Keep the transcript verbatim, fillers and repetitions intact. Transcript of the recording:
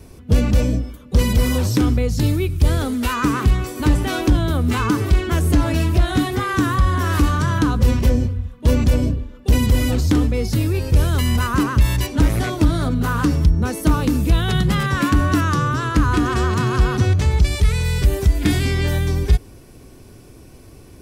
Bumbum, bumbum no chão, beijinho e cama. Nós não ama, nós só engana. Bumbum, bumbum, bumbum no chão, beijinho e cama. Nós não ama, nós só engana.